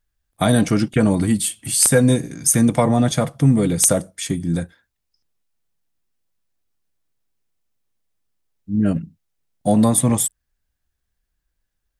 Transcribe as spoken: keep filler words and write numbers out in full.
Aynen çocukken oldu. Hiç hiç sen de, senin de parmağına çarptım böyle sert bir şekilde. Bilmiyorum. Ondan sonra